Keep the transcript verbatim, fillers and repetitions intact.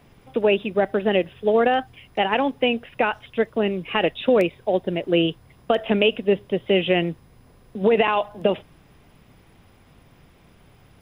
the way he represented Florida, that I don't think Scott Strickland had a choice ultimately but to make this decision without the